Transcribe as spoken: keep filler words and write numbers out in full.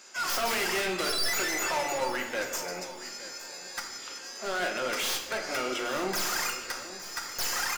Saw me again, but couldn't call more rebeds in. Alright, another spec nose room.